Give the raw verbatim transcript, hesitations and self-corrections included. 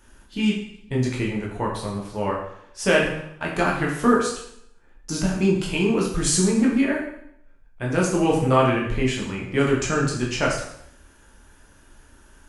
He, indicating the corpse on the floor, said, "I got here first. Does that mean Cain was pursuing him here?" And as the wolf nodded impatiently, the other turned to the chest.